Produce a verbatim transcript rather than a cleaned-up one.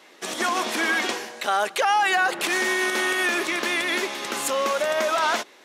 よく輝く